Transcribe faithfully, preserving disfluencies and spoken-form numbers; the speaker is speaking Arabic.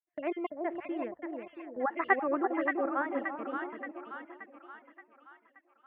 علم التفسير وأحد علوم القرآن الكريم.